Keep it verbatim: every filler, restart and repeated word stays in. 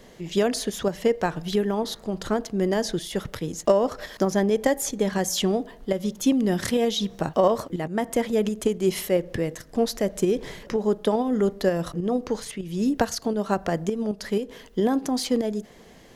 Le viol se soit fait par violence, contrainte, menace ou surprise. Or, dans un état de sidération, la victime ne réagit pas. Or, la matérialité des faits peut être constatée. Pour autant, l'auteur non poursuivi parce qu'on n'aura pas démontré l'intentionnalité.